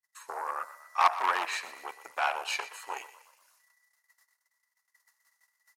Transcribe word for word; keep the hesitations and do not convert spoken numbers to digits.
for operation with the battleship fleet.